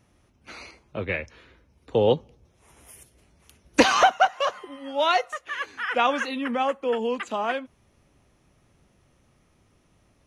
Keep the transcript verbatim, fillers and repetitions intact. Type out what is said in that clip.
Okay, pull. What? That was in your mouth the whole time?